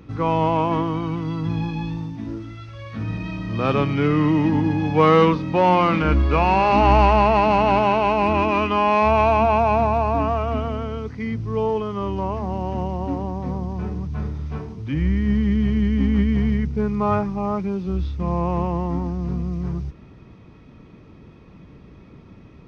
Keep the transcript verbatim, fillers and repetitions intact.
gone, that a new world's born at dawn. I'll keep rolling along, deep in my heart is a song.